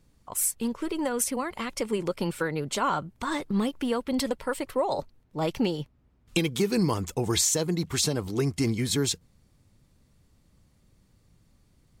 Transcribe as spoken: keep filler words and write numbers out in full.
including those who aren't actively looking for a new job, but might be open to the perfect role, like me. In a given month, over seventy percent of LinkedIn users